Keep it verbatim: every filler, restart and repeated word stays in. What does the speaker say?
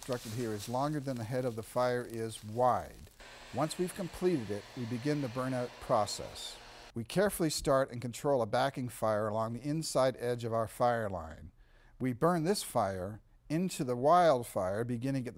constructed here is longer than the head of the fire is wide. Once we've completed it, we begin the burnout process. We carefully start and control a backing fire along the inside edge of our fire line. We burn this fire into the wildfire beginning at the